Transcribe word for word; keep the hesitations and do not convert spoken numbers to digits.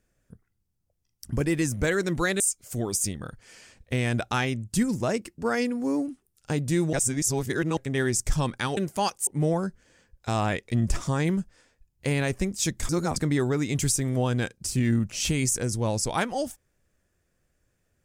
But it is better than Brandon's four-seamer. And I do like Bryan Woo. I do want to see these original secondaries come out and fought more uh, in time. And I think Chicago is going to be a really interesting one to chase as well. So I'm all